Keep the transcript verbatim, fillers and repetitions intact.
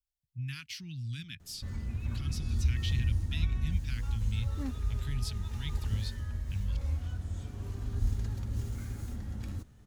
natural limits. A concept that's actually had a big impact on me and created some breakthroughs